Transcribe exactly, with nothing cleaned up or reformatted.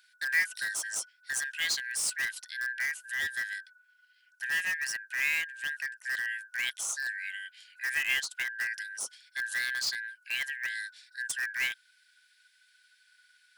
In both cases, his impression was swift and both very vivid. The river was a broad, rumpled glitter of bright sea water over edged by buildings and vanishing all the way into a bright